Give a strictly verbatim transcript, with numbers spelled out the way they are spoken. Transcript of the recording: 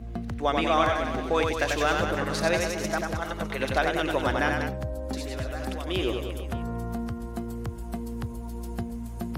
Tu amigo ahora te empujó y te está ayudando, pero no sabes si te está empujando porque lo está viendo el comandante. Si de verdad es tu amigo.